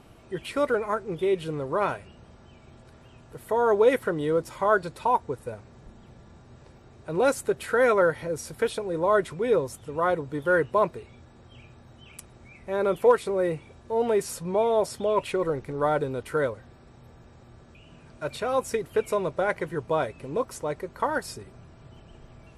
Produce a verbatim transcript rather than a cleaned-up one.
Your children aren't engaged in the ride. They're far away from you, it's hard to talk with them. Unless the trailer has sufficiently large wheels, the ride will be very bumpy. And unfortunately, only small, small children can ride in a trailer. A child seat fits on the back of your bike and looks like a car seat.